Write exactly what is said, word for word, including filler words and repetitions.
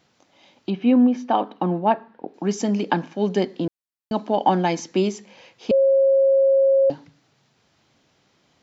If you missed out on what recently unfolded in Singapore online space, here